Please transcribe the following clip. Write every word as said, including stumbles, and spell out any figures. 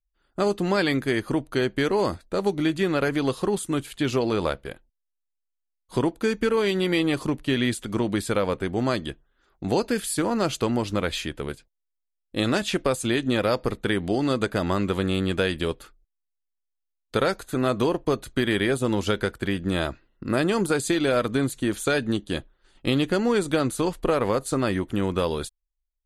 А вот маленькое хрупкое перо, того гляди, норовило хрустнуть в тяжелой лапе. Хрупкое перо и не менее хрупкий лист грубой сероватой бумаги. Вот и все, на что можно рассчитывать. Иначе последний рапорт трибуна до командования не дойдет. Тракт на Дорпот перерезан уже как три дня. На нем засели ордынские всадники, и никому из гонцов прорваться на юг не удалось.